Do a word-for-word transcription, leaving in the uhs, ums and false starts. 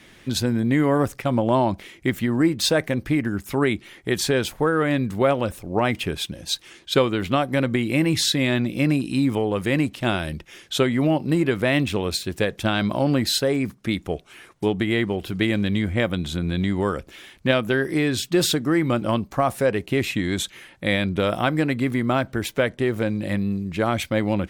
and the new earth come along. If you read Second Peter three, it says, wherein dwelleth righteousness. So there's not going to be any sin, any evil of any kind. So you won't need evangelists at that time. Only saved people will be able to be in the new heavens and the new earth. Now, there is disagreement on prophetic issues, and uh, I'm going to give you my perspective, and, and Josh may want to